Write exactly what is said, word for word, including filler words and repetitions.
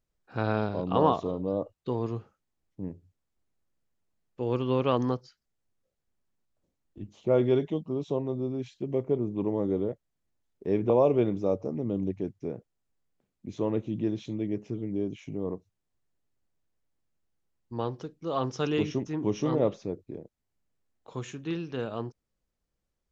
He, Ondan ama sonra doğru. hı, Doğru doğru anlat. iki ay gerek yok dedi. Sonra dedi işte bakarız duruma göre. Evde var benim zaten de memlekette. Bir sonraki gelişimde getiririm diye düşünüyorum. Mantıklı. Antalya'ya Koşu, gittiğim koşu mu an, yapsak ya? koşu değil de